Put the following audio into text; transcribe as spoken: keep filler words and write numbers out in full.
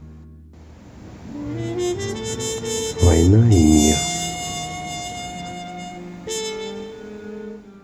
«Война и мир».